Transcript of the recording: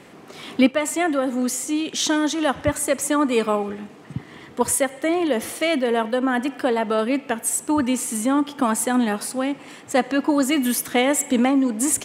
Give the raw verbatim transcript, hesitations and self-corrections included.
Les patients doivent aussi changer leur perception des rôles. Pour certains, le fait de leur demander de collaborer, de participer aux décisions qui concernent leurs soins, ça peut causer du stress puis même nous discriminer.